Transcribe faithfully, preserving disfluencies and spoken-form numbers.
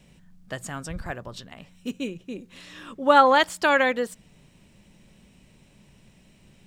That sounds incredible, Janae. Well, let's start our discussion.